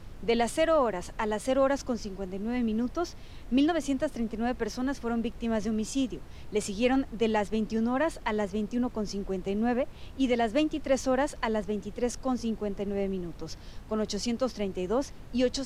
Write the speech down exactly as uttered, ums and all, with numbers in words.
De las cero horas a las cero horas con cincuenta y nueve minutos, mil novecientas treinta y nueve personas fueron víctimas de homicidio. Le siguieron de las veintiuna horas a las veintiuna con cincuenta y nueve y de las veintitrés horas a las veintitrés con cincuenta y nueve minutos, con ochocientos treinta y dos y ochocientos